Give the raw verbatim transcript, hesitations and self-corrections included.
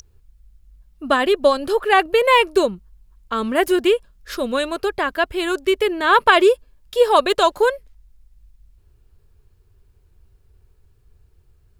বাড়ি বন্ধক রাখবে না একদম। আমরা যদি সময়মতো টাকা ফেরত দিতে না পারি কী হবে তখন?